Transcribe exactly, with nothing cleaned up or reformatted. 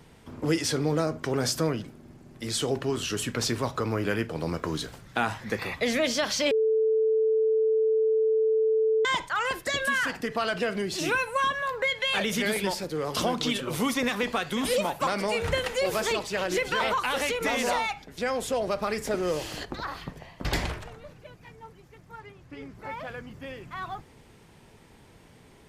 Oui, seulement là, pour l'instant, il... il se repose. Je suis passé voir comment il allait pendant ma pause. Ah, d'accord. Je vais le chercher. Enlève tes mains! Tu sais que t'es pas la bienvenue ici. Je veux voir mon bébé! Allez-y doucement. Ça dehors. Tranquille, vous énervez pas, doucement. Maman, on va sortir, allez, viens. Arrêtez là. Viens, on sort, on va parler de ça dehors. C'est une vraie calamité.